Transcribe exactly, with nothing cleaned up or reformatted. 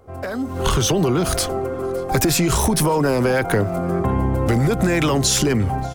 En gezonde lucht. Het is hier goed wonen en werken. Benut Nederland slim.